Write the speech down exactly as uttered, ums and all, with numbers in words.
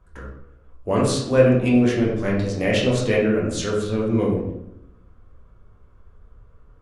Once let an Englishman plant his national standard on the surface of the moon.